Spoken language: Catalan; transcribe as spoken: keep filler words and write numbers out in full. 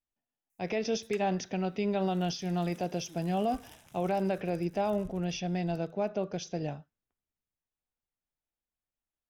Aquells aspirants que no tinguen la nacionalitat espanyola hauran d'acreditar un coneixement adequat del castellà.